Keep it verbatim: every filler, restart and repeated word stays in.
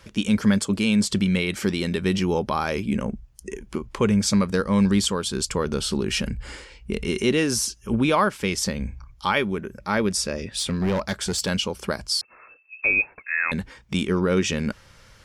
the incremental gains to be made for the individual by, you know, putting some of their own resources toward the solution. It is, we are facing, I would, I would say, some real existential threats. And the erosion